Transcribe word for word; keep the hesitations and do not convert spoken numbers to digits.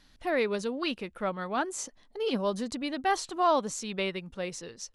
Perry was a week at Cromer once, and he holds it to be the best of all the sea-bathing places.